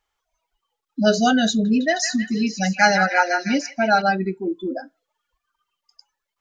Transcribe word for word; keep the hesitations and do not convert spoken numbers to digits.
Les zones humides s'utilitzen cada vegada més per a l'agricultura.